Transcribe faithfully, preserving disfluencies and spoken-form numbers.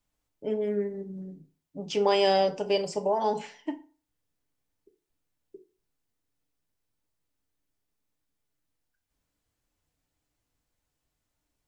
Hum, de manhã eu também não sou boa, não.